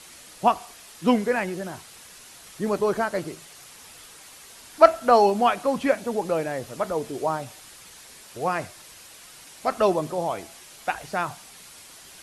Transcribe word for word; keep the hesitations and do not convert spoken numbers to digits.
hoặc dùng cái này như thế nào. Nhưng mà tôi khác anh chị. Bắt đầu mọi câu chuyện trong cuộc đời này phải bắt đầu từ why. Why. Bắt đầu bằng câu hỏi tại sao.